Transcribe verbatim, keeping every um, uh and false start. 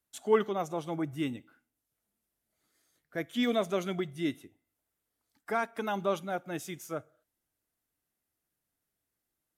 сколько у нас должно быть денег, какие у нас должны быть дети, как к нам должны относиться